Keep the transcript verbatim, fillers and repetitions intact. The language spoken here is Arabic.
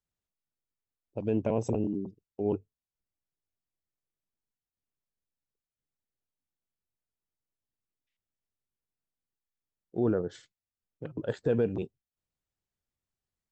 طب انت مثلا قول. قول يا باشا، يلا اختبرني.